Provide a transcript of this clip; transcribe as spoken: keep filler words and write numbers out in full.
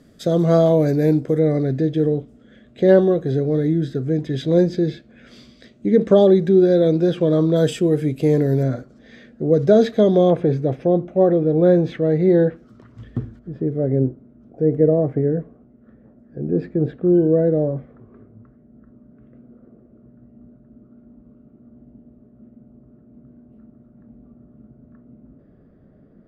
somehow and then put it on a digital camera because I want to use the vintage lenses. You can probably do that on this one. I'm not sure if you can or not. What does come off is the front part of the lens right here. Let's see if I can take it off here. And this can screw right off.